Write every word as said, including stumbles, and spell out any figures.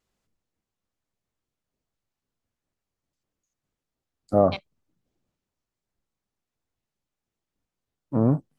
اه. امم